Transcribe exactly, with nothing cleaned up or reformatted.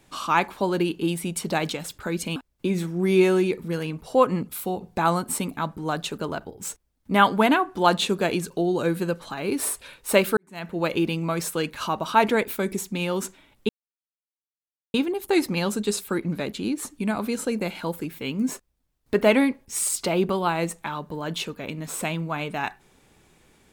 high quality, easy to digest protein is really, really important for balancing our blood sugar levels. Now, when our blood sugar is all over the place, say for example, we're eating mostly carbohydrate-focused meals, even if those meals are just fruit and veggies, you know, obviously they're healthy things, but they don't stabilize our blood sugar in the same way that